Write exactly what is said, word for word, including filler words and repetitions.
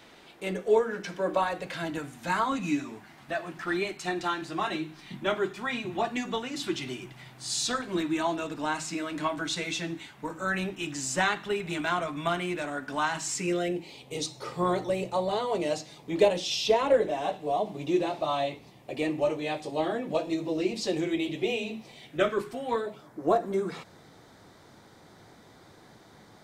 in order to provide the kind of value that would create ten times the money. Number three, what new beliefs would you need? Certainly, we all know the glass ceiling conversation. We're earning exactly the amount of money that our glass ceiling is currently allowing us. We've got to shatter that. Well, we do that by, again, what do we have to learn? What new beliefs and who do we need to be? Number four, what new